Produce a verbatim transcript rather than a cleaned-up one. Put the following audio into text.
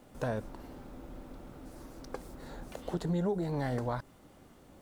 แต่กูจะมีลูกยังไงวะ